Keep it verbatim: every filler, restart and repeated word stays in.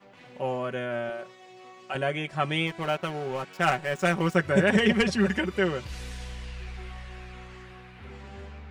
और अलग एक हमें थोड़ा सा वो अच्छा ऐसा हो सकता है इमेज शूट करते हुए।